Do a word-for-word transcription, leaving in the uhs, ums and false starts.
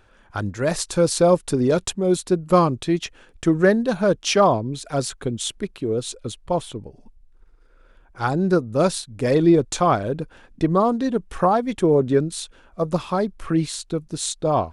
and dressed herself to the utmost advantage to render her charms as conspicuous as possible, and, thus gaily attired, demanded a private audience of the high priest of the star.